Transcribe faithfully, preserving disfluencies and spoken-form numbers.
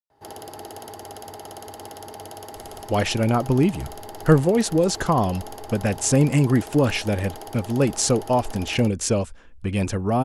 Why should I not believe you? Her voice was calm, but that same angry flush that had of late so often shown itself began to rise